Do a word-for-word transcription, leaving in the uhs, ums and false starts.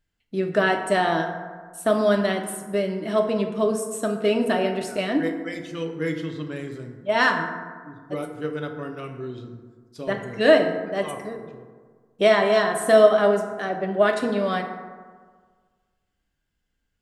You've got uh, someone that's been helping you post some things, I understand. Rachel, Rachel's amazing. Yeah. She's brought, driven up our numbers, and it's all that's good. good. That's oh, good. Yeah, yeah. So I was, I've been watching you on